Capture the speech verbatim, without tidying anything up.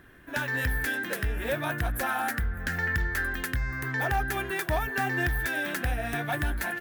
Na nefile eba tata. Balakundi bona nefile banyanka.